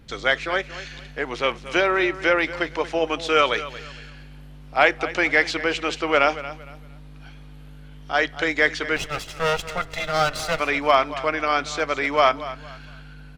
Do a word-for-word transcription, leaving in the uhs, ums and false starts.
Actually, it was a very, very quick performance early. Eight, the Pink Exhibitionist, the winner. Eight, Pink Exhibitionist first, twenty-nine seventy-one, twenty-nine seventy-one.